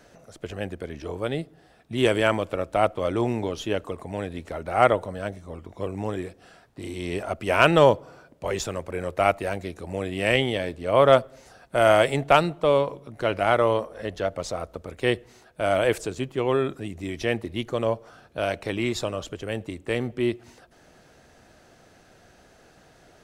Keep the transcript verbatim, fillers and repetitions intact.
specialmente per i giovani. Lì abbiamo trattato a lungo sia col comune di Caldaro come anche col comune di Appiano, poi sono prenotati anche i comuni di Egna e di Ora. Uh, intanto Caldaro è già passato perché uh, F C Südtirol, i dirigenti dicono uh, che lì sono specialmente i tempi